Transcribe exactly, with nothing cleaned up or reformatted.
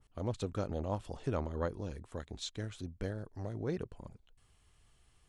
I must have gotten an awful hit on my right leg, for I can scarcely bear my weight upon it.